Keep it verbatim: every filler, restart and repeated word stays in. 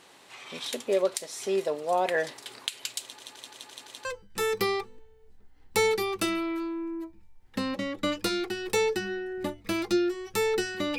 You should be able to see the water.